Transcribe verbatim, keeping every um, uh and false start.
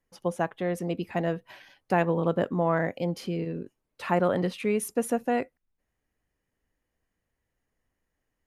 multiple sectors and maybe kind of dive a little bit more into title industry specific?